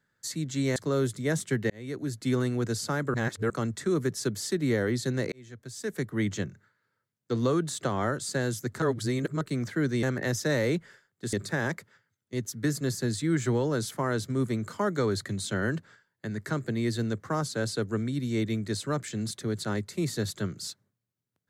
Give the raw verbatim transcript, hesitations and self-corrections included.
C G S disclosed yesterday it was dealing with a cyber attack on two of its subsidiaries in the Asia-Pacific region. The Lodestar says the company is mucking through the M S A to attack. It's business as usual as far as moving cargo is concerned, and the company is in the process of remediating disruptions to its I T systems.